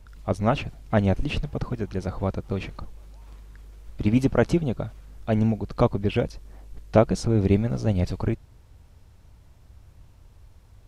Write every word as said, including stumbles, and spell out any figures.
а значит, они отлично подходят для захвата точек. При виде противника они могут как убежать, так и своевременно занять укрытие.